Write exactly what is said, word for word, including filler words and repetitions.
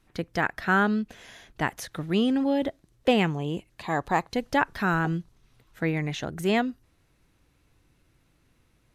chiropractic dot com. That's greenwood family chiropractic dot com for your initial exam.